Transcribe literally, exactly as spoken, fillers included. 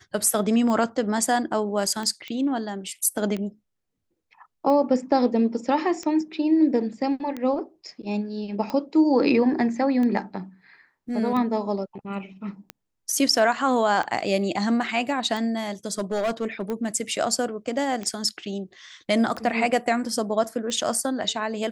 طب بتستخدمي مرطب مثلا او سان سكرين ولا مش بتستخدمي؟ اه بستخدم بصراحة السان سكرين، بنساه مرات يعني، بحطه يوم انساه ويوم لأ. فطبعا ده غلط، انا عارفة. بصي بصراحة هو يعني أهم حاجة عشان التصبغات والحبوب ما تسيبش أثر وكده السان سكرين، لأن أكتر حاجة بتعمل تصبغات في الوش أصلا الأشعة اللي هي